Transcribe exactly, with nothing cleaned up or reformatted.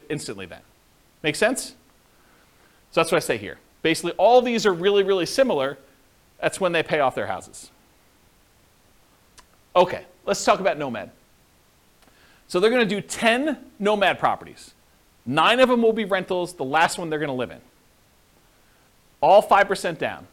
instantly then. Make sense? So that's what I say here. Basically, all these are really, really similar. That's when they pay off their houses. Okay, let's talk about Nomad. So they're going to do ten Nomad properties. Nine of them will be rentals. The last one they're going to live in. All five percent down.